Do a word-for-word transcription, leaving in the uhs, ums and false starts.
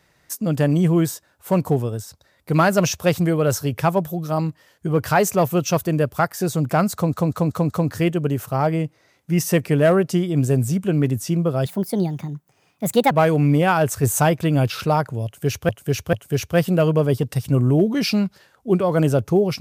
und Herrn Niehuys von Coveris. Gemeinsam sprechen wir über das Recover-Programm, über Kreislaufwirtschaft in der Praxis und ganz kon- kon- kon- kon- konkret über die Frage, wie Circularity im sensiblen Medizinbereich funktionieren kann. Es geht dabei um mehr als Recycling als Schlagwort. Wir, spre- wir, spre- wir sprechen darüber, welche technologischen und organisatorischen